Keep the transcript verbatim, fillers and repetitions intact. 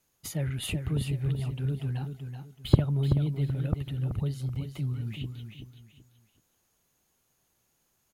message supposé venir de l'au-delà, Pierre Monnier développe de nombreuses idées théologiques.